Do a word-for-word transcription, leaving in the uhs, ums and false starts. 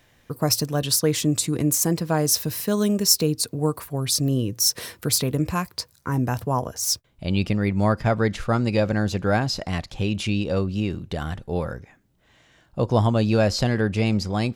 requested legislation to incentivize fulfilling the state's workforce needs. For State Impact, I'm Beth Wallace. And you can read more coverage from the governor's address at K G O U dot org. Oklahoma U S Senator James Lankford